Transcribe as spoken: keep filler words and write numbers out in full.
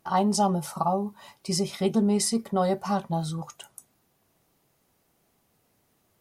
Einsame Frau, die sich regelmäßig neue Partner sucht.